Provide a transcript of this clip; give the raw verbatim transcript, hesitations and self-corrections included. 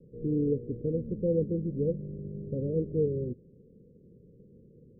Si escucharon este tema en video, sabrán que